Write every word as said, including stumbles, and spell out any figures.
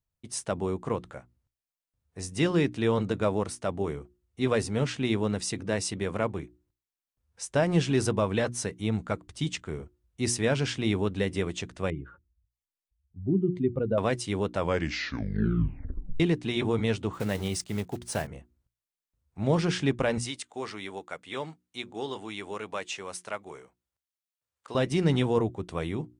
с тобою кротко? Сделает ли он договор с тобою, и возьмешь ли его навсегда себе в рабы? Станешь ли забавляться им, как птичкою, и свяжешь ли его для девочек твоих? Будут ли продавать его товарищу? Делят ли его между хананейскими купцами? Можешь ли пронзить кожу его копьем и голову его рыбачьего острогою? Клади на него руку твою,